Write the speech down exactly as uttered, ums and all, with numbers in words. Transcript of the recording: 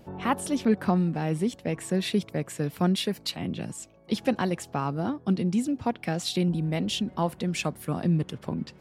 Herzlich willkommen bei Sichtwechsel, Schichtwechsel von Shift Changers. Ich bin Alex Barber und in diesem Podcast stehen die Menschen auf dem Shopfloor im Mittelpunkt.